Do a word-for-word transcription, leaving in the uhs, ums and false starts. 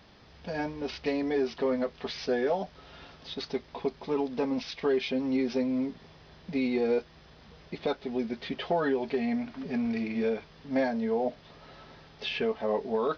And this game is going up for sale. It's just a quick little demonstration using the uh, effectively the tutorial game in the uh, manual to show how it works.